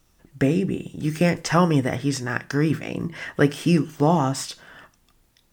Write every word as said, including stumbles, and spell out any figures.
baby. You can't tell me that he's not grieving. Like, he lost